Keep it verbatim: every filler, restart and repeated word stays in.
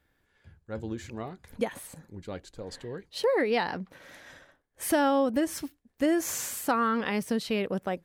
Revolution Rock? Yes. Would you like to tell a story? Sure, yeah. So this this song I associate with like